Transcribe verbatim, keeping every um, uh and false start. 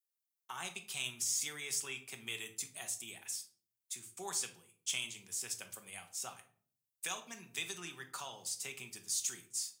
I became seriously committed to S D S, to forcibly changing the system from the outside. Feldman vividly recalls taking to the streets,